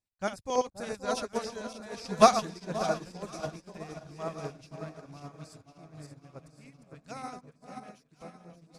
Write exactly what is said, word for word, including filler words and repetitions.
כאן ספורט זה השבוע ששובר של האלופות, שעלית גמר משמעית כמה משחקים מרתקים, וגם קיבלנו